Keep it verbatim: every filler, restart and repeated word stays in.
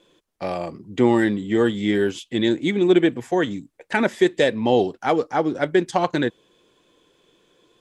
um, during your years and even a little bit before you kind of fit that mold. I was, I was, I've been talking to